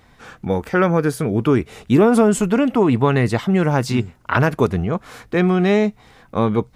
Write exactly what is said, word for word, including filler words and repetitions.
뭐 캘럼 허드슨, 오도이 이런 선수들은 또 이번에 이제 합류를 하지 음. 않았거든요. 때문에 어, 몇